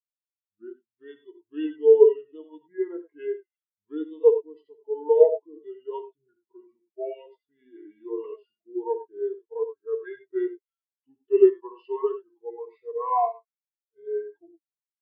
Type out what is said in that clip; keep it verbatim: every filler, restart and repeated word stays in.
vedo, vedo, le devo dire che vedo da questo colloquio degli ottimi presupposti e io le assicuro che praticamente tutte le persone che conoscerà eh,